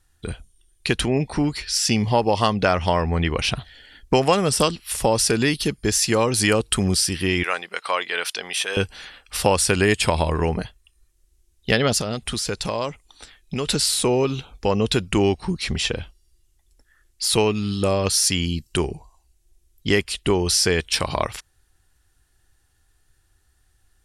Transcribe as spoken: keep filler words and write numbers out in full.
که تو اون کوک سیم‌ها با هم در هارمونی باشن. به عنوان مثال فاصله‌ای که بسیار زیاد تو موسیقی ایرانی به کار گرفته میشه فاصله چهار رومه. یعنی مثلا تو ستار نوت سول با نوت دو کوک میشه. سول لا سی دو، یک دو سه چهار.